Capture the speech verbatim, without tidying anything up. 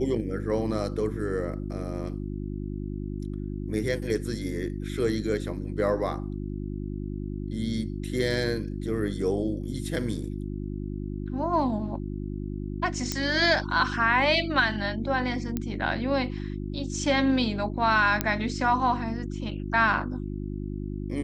游泳的时候呢，都是呃每天给自己设一个小目标儿吧，一天就是游一千米。哦，那其实啊还蛮能锻炼身体的，因为一千米的话，感觉消耗还是挺大的。